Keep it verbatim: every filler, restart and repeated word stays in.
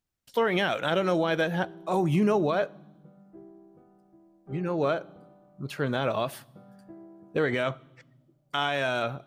blurring out. I don't know why that ha oh, you know what? You know what? We'll turn that off. There we go. I uh